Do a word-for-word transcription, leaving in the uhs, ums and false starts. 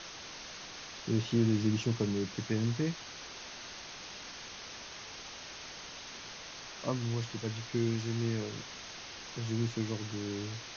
Il y a aussi des éditions comme T P M P. Ah, mais moi je t'ai pas dit que j'aimais euh, j'aimais ce genre de